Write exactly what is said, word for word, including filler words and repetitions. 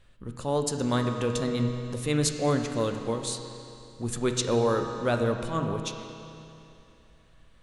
recalled to the mind of D'Artagnan the famous orange-colored horse, with which, or rather upon which,